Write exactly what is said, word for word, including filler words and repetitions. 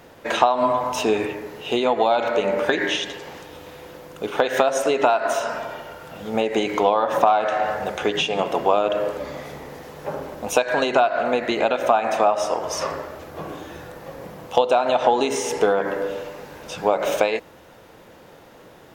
Come to hear your word being preached. We pray firstly that you may be glorified in the preaching of the word, and secondly that it may be edifying to our souls. Pour down your Holy Spirit to work faith